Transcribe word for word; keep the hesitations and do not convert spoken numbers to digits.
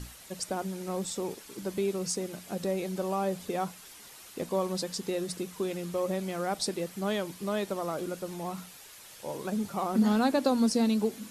Tämän noussut The Beatlesin A Day in the Life ja, ja kolmoseksi tietysti Queenin Bohemian Rhapsody, että noi, noi ei tavallaan yllätä mua ollenkaan. Ne on aika tommosia niinku